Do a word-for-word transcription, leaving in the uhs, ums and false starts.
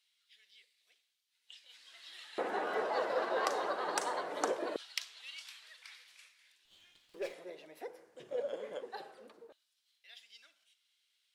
Je dis oui. Vous l'avez jamais faite? Et là je lui dis non.